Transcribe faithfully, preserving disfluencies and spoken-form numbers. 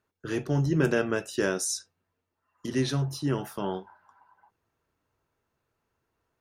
répondit madame Mathias, il est gentil, enfant.